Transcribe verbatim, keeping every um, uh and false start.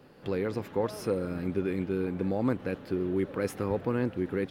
Players, of course, uh, in the in the in the moment that uh, we press the opponent, we create